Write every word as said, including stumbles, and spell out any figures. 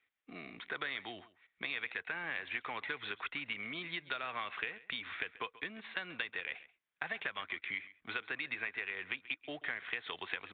Hmm, c'était bien beau. Mais avec le temps, ce vieux compte-là vous a coûté des milliers de dollars en frais, puis vous ne faites pas une scène d'intérêt. Avec la banque Q, vous obtenez des intérêts élevés et aucun frais sur vos services